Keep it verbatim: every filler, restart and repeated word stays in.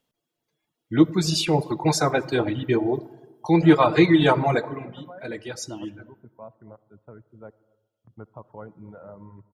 L'opposition entre conservateurs et libéraux conduira régulièrement la Colombie à la guerre civile.